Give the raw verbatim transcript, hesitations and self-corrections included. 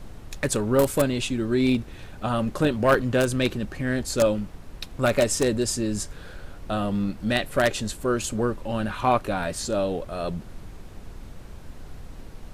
It's a real fun issue to read. Um, Clint Barton does make an appearance, so like I said, this is um, Matt Fraction's first work on Hawkeye. So uh,